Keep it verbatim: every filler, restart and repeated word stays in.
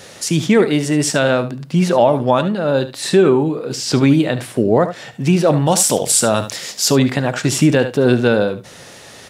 See, here is, is uh, these are one, uh, two, three, and four. These are muscles. Uh, so you can actually see that uh, the